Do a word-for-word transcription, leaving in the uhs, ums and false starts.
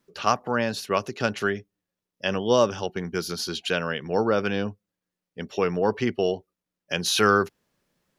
top brands throughout the country and love helping businesses generate more revenue, employ more people, and serve